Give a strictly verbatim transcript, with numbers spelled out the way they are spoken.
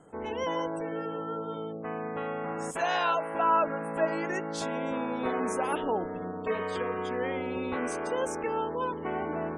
Sapphire faded jeans. I hope you get your dreams. Just go ahead.